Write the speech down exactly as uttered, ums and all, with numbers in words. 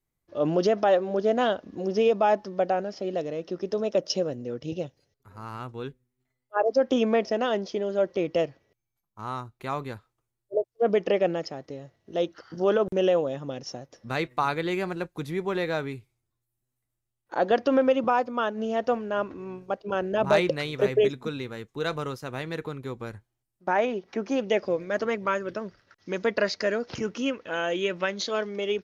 अ, मुझे प मुझे ना मुझे ये बात बताना सही लग रहा है क्योंकि तुम एक अच्छे बंदे हो, ठीक है? हाँ हाँ बोल। हमारे जो टीममेट्स हैं ना, अंशिनोस और टेटर, हाँ क्या हो गया? वो लोग तुम्हें बिट्रे करना चाहते हैं। लाइक वो लोग मिले हुए हैं हमारे साथ। भाई पागल है क्या? मतलब कुछ भी बोलेगा अभी। अगर तुम्हें मेरी बात माननी है तो ना मत मानना, भाई बट नहीं भाई, बिल्कुल नहीं भाई, पूरा भरोसा है भाई मेरे को उनके ऊपर। भाई क्योंकि देखो मैं तुम्हें एक बात बताऊं, मेरे पे ट्रस्ट करो क्योंकि अ, ये वंश और मेरी